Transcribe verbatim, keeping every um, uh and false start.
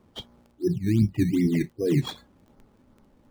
It need to be replaced.